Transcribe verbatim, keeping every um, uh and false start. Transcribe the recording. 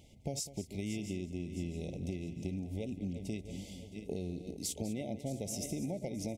passe pour créer des, des, des, des, des nouvelles unités. Euh, ce qu'on est en train d'assister, moi par exemple,